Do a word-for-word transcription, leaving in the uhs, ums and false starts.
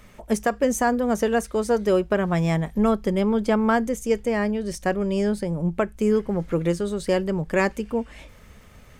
está pensando en hacer las cosas de hoy para mañana. No, tenemos ya más de siete años de estar unidos en un partido como Progreso Social Democrático